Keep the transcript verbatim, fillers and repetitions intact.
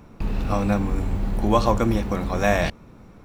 เอาหน้ามือกูว่าเขาก็มีเหตุผลของเขาแหละ